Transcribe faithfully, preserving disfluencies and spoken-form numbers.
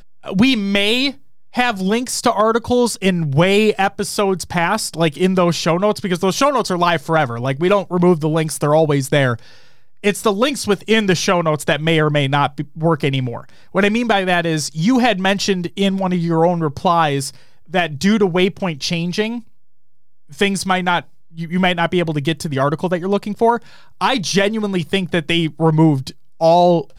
we may have links to articles in way episodes past, like in those show notes, because those show notes are live forever. Like, we don't remove the links. They're always there. It's the links within the show notes that may or may not be, work anymore. What I mean by that is you had mentioned in one of your own replies that due to Waypoint changing, things might not, you, you might not be able to get to the article that you're looking for. I genuinely think that they removed all